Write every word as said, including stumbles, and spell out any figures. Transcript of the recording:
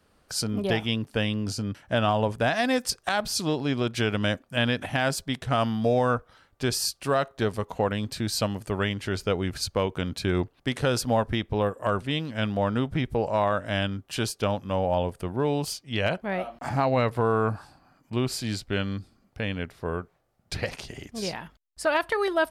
and yeah. digging things and, and all of that. And it's absolutely legitimate. And it has become more destructive, according to some of the rangers that we've spoken to, because more people are RVing and more new people are and just don't know all of the rules yet. Right. Uh, however, Lucy's been painted for decades. Yeah. So after we left